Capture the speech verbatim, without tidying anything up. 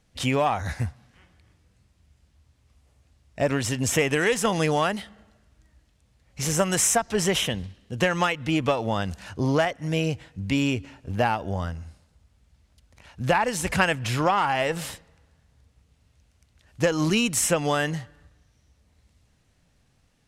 You are. Edwards didn't say there is only one. He says, on the supposition that there might be but one, let me be that one. That is the kind of drive that leads someone